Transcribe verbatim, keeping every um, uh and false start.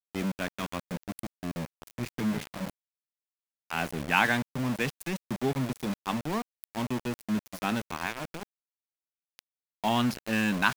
dem vielleicht noch was hinzuzufügen. Ich bin gespannt. Also Jahrgang fünfundsechzig, geboren bist du in Hamburg und du bist mit Susanne verheiratet. Und äh, nach